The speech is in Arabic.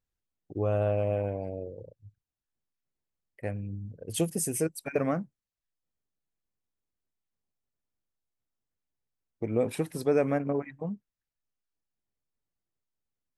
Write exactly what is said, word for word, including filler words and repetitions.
وكان شفت سلسلة سبايدر مان. كله شفت سبايدر مان نو واي هوم.